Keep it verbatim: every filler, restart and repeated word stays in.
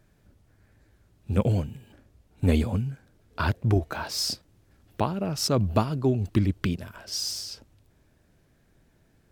Noon, ngayon, at bukas, para sa bagong Pilipinas.